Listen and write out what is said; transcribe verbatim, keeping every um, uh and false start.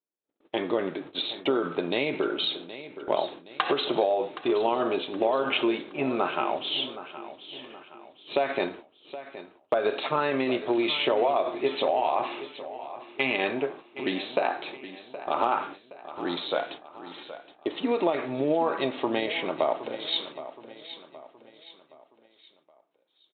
and going to disturb the neighbors, well, first of all, the alarm is largely in the house. Second, by the time any police show up, it's off and reset. Aha, reset. If you would like more information about this,